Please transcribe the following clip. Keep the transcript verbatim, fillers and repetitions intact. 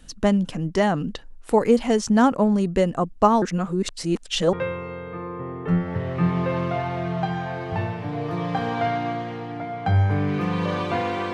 been condemned, for it has not only been abolished,